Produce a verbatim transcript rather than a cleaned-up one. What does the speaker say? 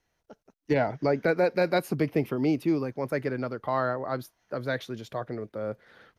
Yeah, like that, that that that's the big thing for me too. Like once I get another car, I, I was I was actually just talking with the